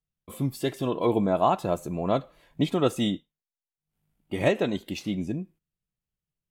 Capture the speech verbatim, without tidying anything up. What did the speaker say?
fünfhundert, sechshundert Euro mehr Rate hast im Monat. Nicht nur, dass die Gehälter nicht gestiegen sind,